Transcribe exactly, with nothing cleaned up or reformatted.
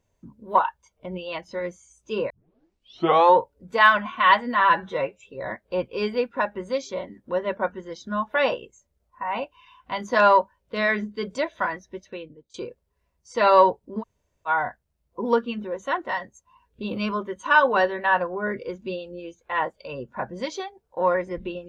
what? And the answer is steer. So down has an object here. It is a preposition with a prepositional phrase. Okay? And so there's the difference between the two. So when you are looking through a sentence, being able to tell whether or not a word is being used as a preposition or is it being